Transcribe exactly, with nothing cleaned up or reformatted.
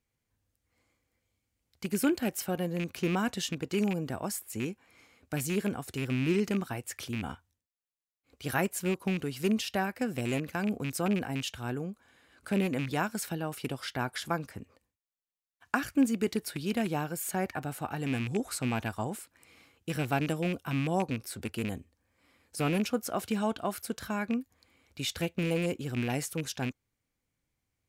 Die gesundheitsfördernden klimatischen Bedingungen der Ostsee basieren auf deren mildem Reizklima. Die Reizwirkung durch Windstärke, Wellengang und Sonneneinstrahlung können im Jahresverlauf jedoch stark schwanken. Achten Sie bitte zu jeder Jahreszeit, aber vor allem im Hochsommer darauf, Ihre Wanderung am Morgen zu beginnen, Sonnenschutz auf die Haut aufzutragen, die Streckenlänge Ihrem Leistungsstand